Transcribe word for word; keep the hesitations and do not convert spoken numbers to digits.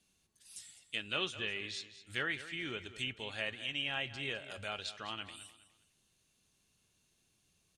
In those days, very few of the people had any idea about astronomy.